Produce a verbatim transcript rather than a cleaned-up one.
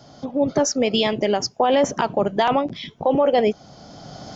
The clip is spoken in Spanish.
juntas mediante las cuales acordaban cómo organizar